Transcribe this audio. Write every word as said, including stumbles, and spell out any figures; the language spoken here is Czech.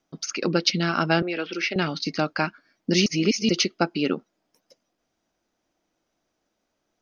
snobsky oblečená a velmi rozrušená hostitelka drží lísteček papíru.